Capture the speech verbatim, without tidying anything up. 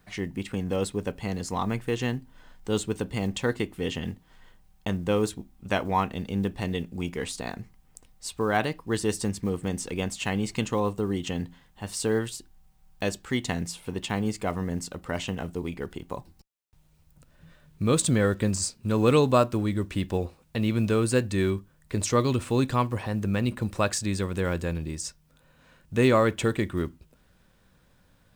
between those with a pan-Islamic vision, those with a pan-Turkic vision, and those that want an independent Uyghurstan. Sporadic resistance movements against Chinese control of the region have served as pretense for the Chinese government's oppression of the Uyghur people. Most Americans know little about the Uyghur people, and even those that do can struggle to fully comprehend the many complexities of their identities. They are a Turkic group.